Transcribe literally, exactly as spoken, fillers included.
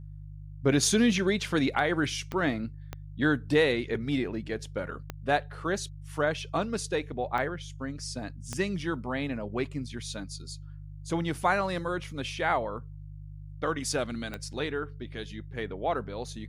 But as soon as you reach for the Irish Spring, your day immediately gets better. That crisp, fresh, unmistakable Irish Spring scent zings your brain and awakens your senses. So when you finally emerge from the shower, thirty-seven minutes later, because you pay the water bill so you